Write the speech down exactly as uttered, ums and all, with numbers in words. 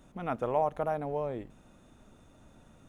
มันอาจจะรอดก็ได้นะเว้ย